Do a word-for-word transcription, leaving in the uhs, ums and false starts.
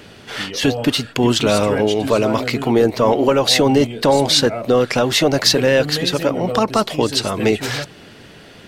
Cette petite pause-là, on va la marquer combien de temps? Ou alors si on étend cette note-là, ou si on accélère, qu'est-ce que ça va faire? On ne parle pas trop de ça, mais